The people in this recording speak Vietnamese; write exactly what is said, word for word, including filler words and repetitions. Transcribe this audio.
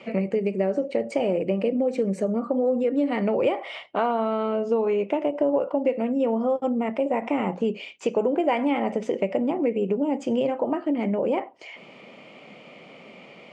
Cái từ việc giáo dục cho trẻ đến cái môi trường sống nó không ô nhiễm như Hà Nội á, ờ, rồi các cái cơ hội công việc nó nhiều hơn mà cái giá cả thì chỉ có đúng cái giá nhà là thực sự phải cân nhắc, bởi vì đúng là chị nghĩ nó cũng mắc hơn Hà Nội á.